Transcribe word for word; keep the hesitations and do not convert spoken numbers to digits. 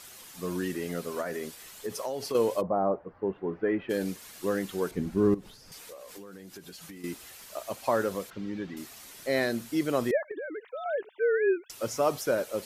the reading or the writing. It's also about the socialization, learning to work in groups, uh, learning to just be a part of a community. And even on the academic side, there is a subset of